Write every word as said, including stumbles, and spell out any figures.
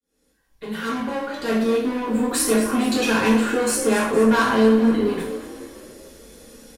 In Hamburg dagegen wuchs der politische Einfluss der Oberalten in den